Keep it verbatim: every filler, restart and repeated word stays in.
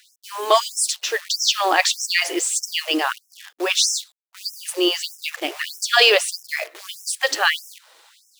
most traditional exercise is standing up, which knees and everything. I'll tell you a secret. Most of the time,